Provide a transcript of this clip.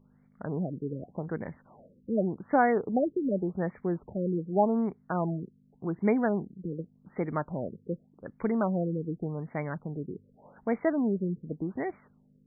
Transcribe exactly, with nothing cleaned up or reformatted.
I only had to do that, thank goodness. Um, so most of my business was kind of running, um, was me running the seat of my pants, just putting my hand in everything and saying I can do this. We're seven years into the business,